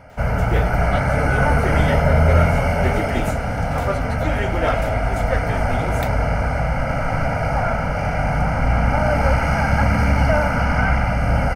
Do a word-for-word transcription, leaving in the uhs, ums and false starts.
Теперь отсюда заменять каждый раз до теплицы. А поскольку регулятор инспектор изменился.